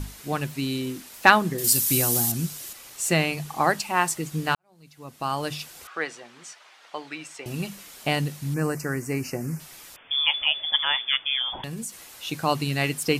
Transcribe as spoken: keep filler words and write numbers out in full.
one of the founders of B L M, saying our task is not only to abolish prisons, policing, and militarization. She called the United States